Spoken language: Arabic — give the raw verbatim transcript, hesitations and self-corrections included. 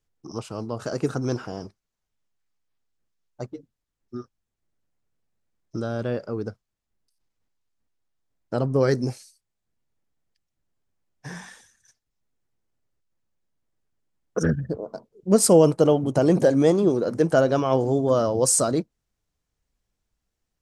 ما شاء الله، خ- اكيد خد منحة يعني. اكيد. مم. ده رايق قوي ده. يا رب وعدنا. بص، هو انت لو اتعلمت الماني وقدمت على جامعة وهو وصى عليك،